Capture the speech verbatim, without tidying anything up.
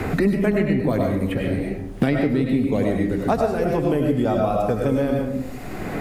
Independent inquiry होनी चाहिए, ninth of May की इंक्वायरी अभी तक। अच्छा, नाइन्थ ऑफ मई की भी आप बात करते हैं, मैं